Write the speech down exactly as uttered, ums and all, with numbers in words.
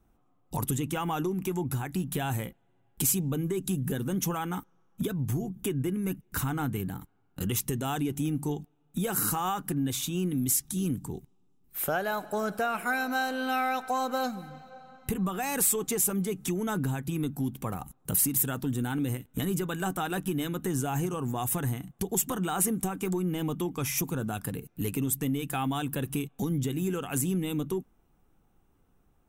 और तुझे क्या मालूम कि वो घाटी क्या है? किसी बंदे की गर्दन छुड़ाना या भूख के दिन में खाना देना, रिश्तेदार यतीम को या खाक नशीन मिस्कीन को। फलक़तहमल अक़बह, फिर बगैर सोचे समझे क्यों ना घाटी में कूद पड़ा। तफसीर सिरातुल जनान में है, यानी जब अल्लाह ताला की नेमतें जाहिर और वाफर हैं तो उस पर लाजिम था कि वो इन नेमतों का शुक्र अदा करे, लेकिन उसने नेक आमाल करके उन जलील और अजीम नेमतों